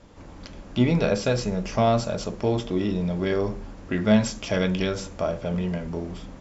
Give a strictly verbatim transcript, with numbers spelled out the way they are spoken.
giving the assets in A trust as opposed to IT in A will prevents challenges by family members